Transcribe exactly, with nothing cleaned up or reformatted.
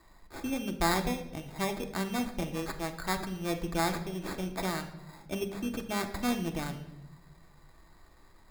He had the Bible and held it on my fingers while Coffin read the Gospel of Saint John, and the key did not turn the gun.